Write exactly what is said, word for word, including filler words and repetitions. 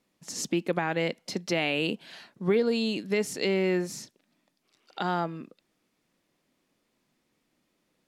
to speak about it today. Really, this is um,